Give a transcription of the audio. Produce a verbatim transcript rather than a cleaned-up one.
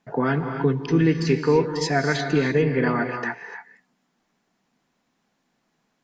Gainerakoan Kontuletxeko sarraskiaren grabaketa.